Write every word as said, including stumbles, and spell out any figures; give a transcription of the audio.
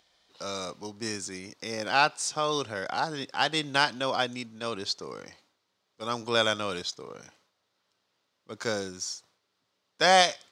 uh, well, busy, and I told her I did, I did not know I need to know this story, but I'm glad I know this story because that